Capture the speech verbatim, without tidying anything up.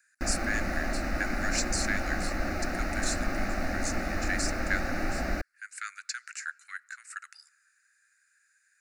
Spaniards and Russian sailors took up their sleeping quarters in the adjacent galleries and found the temperature quite comfortable.